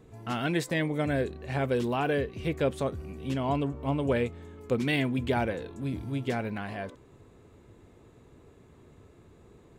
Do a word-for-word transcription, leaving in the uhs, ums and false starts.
I understand we're gonna have a lot of hiccups on, you know, on the on the way, but man, we gotta we we gotta not have